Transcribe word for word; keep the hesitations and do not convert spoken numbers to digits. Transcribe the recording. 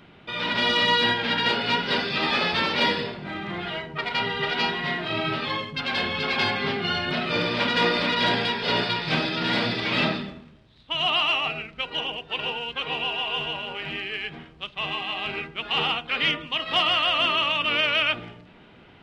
Salve patria immortale,